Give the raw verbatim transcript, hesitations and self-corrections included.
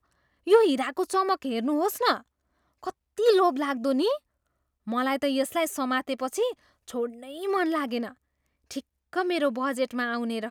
यो हिराको चमक हेर्नुहोस् न! कति लोभलाग्दो नि! मलाई त यसलाई समातेपछि छोड्नै मन लागेन। ठिक्क मेरो बजेटमा आउने र!